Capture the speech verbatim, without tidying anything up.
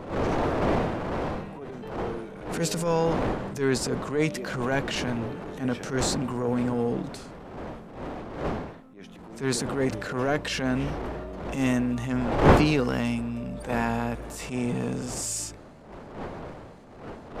First of all, there is a great correction in a person growing old. There's a great correction in him feeling that he is